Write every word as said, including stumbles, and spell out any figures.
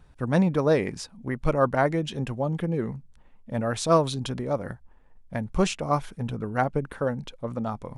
After many delays, we put our baggage into one canoe, and ourselves into the other, and pushed off into the rapid current of the Napo.